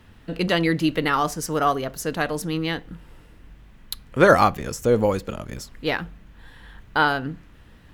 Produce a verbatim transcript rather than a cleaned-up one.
done your deep analysis of what all the episode titles mean yet? They're obvious. They've always been obvious. Yeah. Um,